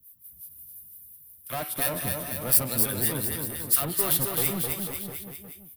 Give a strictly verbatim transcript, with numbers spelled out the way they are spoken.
சந்தோஷத்தை